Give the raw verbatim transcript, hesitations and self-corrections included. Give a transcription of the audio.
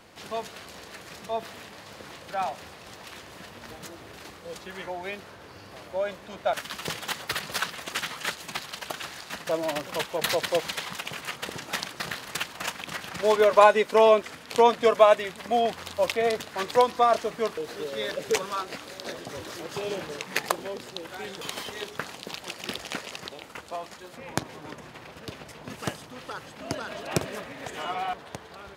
Hop, hop, bravo. Go in, go in two taps. Come on, hop, hop, hop, hop. Move your body front, front your body, move, okay? On front part of your here, Two touch, two touch, two touch.